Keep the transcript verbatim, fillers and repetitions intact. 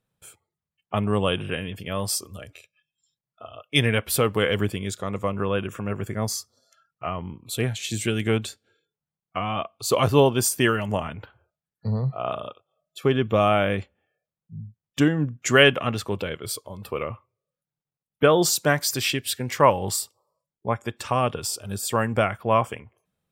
unrelated to anything else, and like uh, in an episode where everything is kind of unrelated from everything else. Um, so yeah, she's really good. Uh, so I saw this theory online, mm-hmm. uh, tweeted by Doom Dread underscore Davis on Twitter. Bell smacks the ship's controls like the TARDIS and is thrown back laughing.